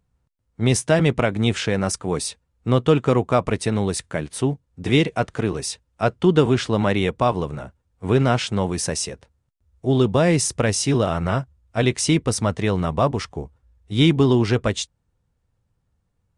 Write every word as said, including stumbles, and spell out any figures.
местами прогнившее насквозь, но только рука протянулась к кольцу, дверь открылась, оттуда вышла Мария Павловна. «Вы наш новый сосед?» Улыбаясь, спросила она. Алексей посмотрел на бабушку, ей было уже почти